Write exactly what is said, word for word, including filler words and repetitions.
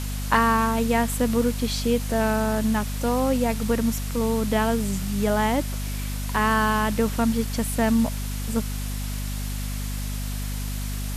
a já se budu těšit na to, jak budeme spolu dál sdílet a doufám, že časem za